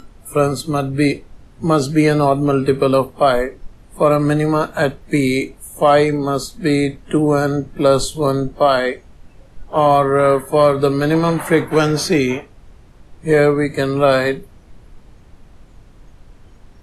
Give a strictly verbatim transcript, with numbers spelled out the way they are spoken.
friends, must be, must be an odd multiple of pi. For a minima at P, phi must be two n plus one pi. Or uh, for the minimum frequency, here we can write